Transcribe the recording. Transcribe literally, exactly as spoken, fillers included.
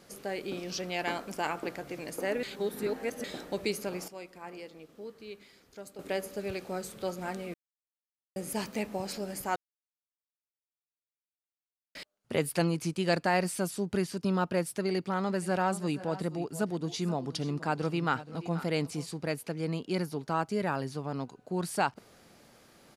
i inženjera za aplikativne servise. U S I U opisali svoj karijerni put i prosto predstavili koje su to znanja i za te poslove sada. Predstavnici Tigar Tiresa su prisutnima predstavili planove za razvoj i potrebu za budućim obučenim kadrovima. Na konferenciji su predstavljeni i rezultati realizovanog kursa.